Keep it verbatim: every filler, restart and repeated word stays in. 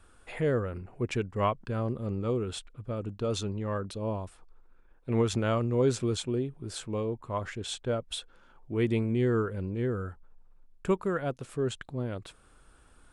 heron which had dropped down unnoticed about a dozen yards off, and was now noiselessly, with slow, cautious steps, wading nearer and nearer, took her at the first glance.